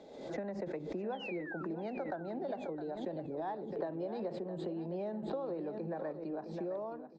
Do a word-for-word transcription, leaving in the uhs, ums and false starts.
Acciones efectivas y el cumplimiento también de las obligaciones legales. También hay que hacer un seguimiento de lo que es la reactivación.